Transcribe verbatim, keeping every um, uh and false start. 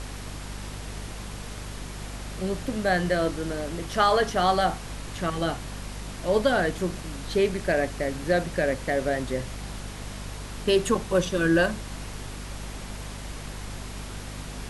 Unuttum ben de adını. Çağla Çağla. Çağla. O da çok şey bir karakter. Güzel bir karakter bence. Şey çok başarılı.